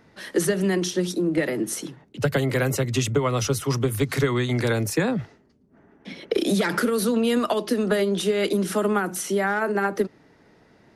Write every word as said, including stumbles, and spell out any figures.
zewnętrznych ingerencji. I taka ingerencja gdzieś była? Nasze służby wykryły ingerencję? Jak rozumiem, o tym będzie informacja na tym